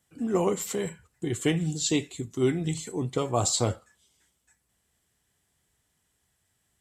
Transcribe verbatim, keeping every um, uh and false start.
Läufe befinden sich gewöhnlich unter Wasser.